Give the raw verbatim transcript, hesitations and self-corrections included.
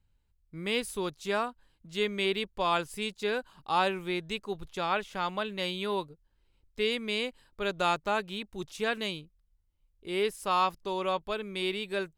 में सोचेआ जे मेरी पालसी च आयुर्वेदिक उपचार शामल नेईं होग ते में प्रदाता गी पुच्छेआ नेईं। एह् साफ तौरा पर मेरी गलती ही।